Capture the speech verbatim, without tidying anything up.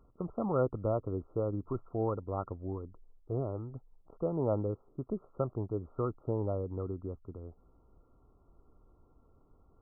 From somewhere at the back of his shed he pushed forward a block of wood, and, standing on this, he fixed something to the short chain I had noted yesterday.